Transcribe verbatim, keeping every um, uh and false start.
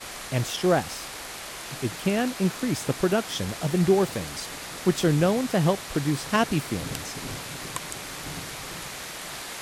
and stress. It can increase the production of endorphins, which are known to help produce happy feelings.